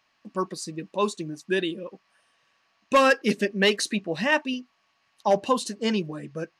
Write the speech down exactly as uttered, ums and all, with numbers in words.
the purpose of posting this video. But if it makes people happy, I'll post it anyway. But